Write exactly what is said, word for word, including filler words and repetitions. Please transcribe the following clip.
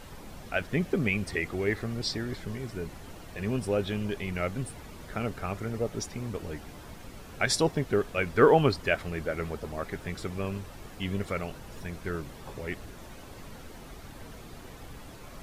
I think the main takeaway from this series for me is that anyone's legend, you know, I've been kind of confident about this team, but, like, I still think they're, like, they're almost definitely better than what the market thinks of them, even if I don't think they're quite